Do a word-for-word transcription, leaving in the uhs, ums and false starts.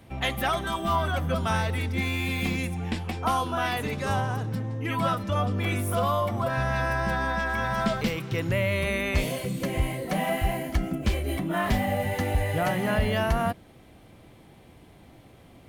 and tell the world of your mighty deeds. Almighty God, you have done me so well. Ekene, Ekele, it in my head. Yeah, yeah, yeah.